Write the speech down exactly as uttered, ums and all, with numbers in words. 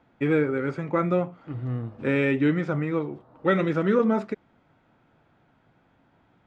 Y de, de vez en cuando, uh-huh. eh, yo y mis amigos, bueno, mis amigos más que